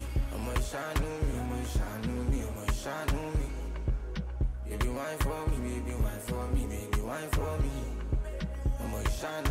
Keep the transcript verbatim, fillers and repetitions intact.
I'ma shine on me, I'ma shine on me, I'ma shine on me. Baby, wine for me, baby, wine for me, baby, wine for me. I'ma shine